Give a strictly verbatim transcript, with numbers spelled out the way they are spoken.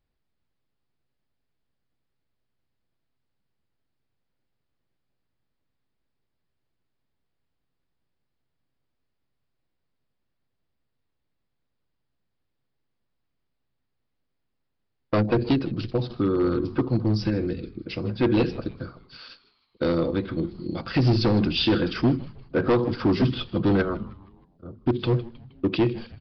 Un tactile, je pense que je peux compenser, mais j'en ai une faiblesse avec, euh, avec ma précision de tir et tout. D'accord, il faut juste me donner un, un peu de temps, ok.